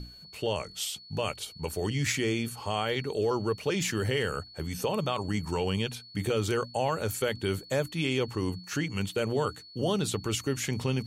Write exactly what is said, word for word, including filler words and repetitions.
Plugs. But before you shave, hide, or replace your hair, have you thought about regrowing it? Because there are effective F D A-approved treatments that work. One is a prescription clinically